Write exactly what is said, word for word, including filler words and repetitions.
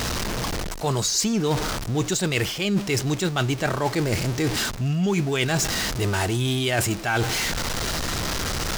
conocido muchos emergentes, muchas banditas rock emergentes muy buenas, de Marías y tal.